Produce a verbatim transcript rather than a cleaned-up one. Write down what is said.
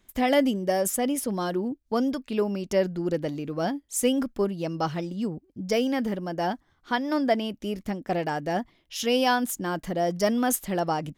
ಸ್ಥಳದಿಂದ ಸರಿಸುಮಾರು ಒಂದು ಕಿಲೋಮೀಟರ್ ದೂರದಲ್ಲಿರುವ ಸಿಂಘ್‌ಪುರ್ ಎಂಬ ಹಳ್ಳಿಯು ಜೈನಧರ್ಮದ ಹನ್ನೊಂದನೇ ತೀರ್ಥಂಕರರಾದ ಶ್ರೇಯಾಂಸನಾಥರ ಜನ್ಮಸ್ಥಳವಾಗಿತ್ತು.